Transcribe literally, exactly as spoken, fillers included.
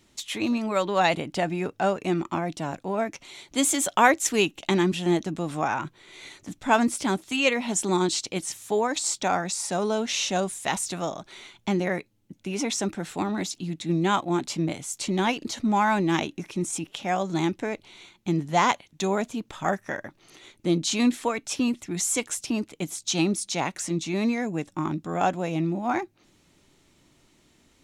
Streaming worldwide at W O M R dot org. This is Arts Week, and I'm Jeanette de Beauvoir. The Provincetown Theater has launched its four-star solo show festival, and there these are some performers you do not want to miss. Tonight and tomorrow night, you can see Carol Lampert and That Dorothy Parker. Then June fourteenth through sixteenth, it's James Jackson Junior with On Broadway and More.